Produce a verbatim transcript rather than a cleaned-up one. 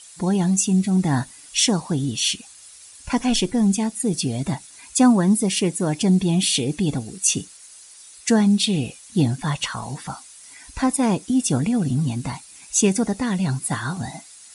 博洋心中的社会意识。他开始更加自觉地将文字视作针砭时弊的武器。专制引发嘲讽，他在一九六零年代写作的大量杂文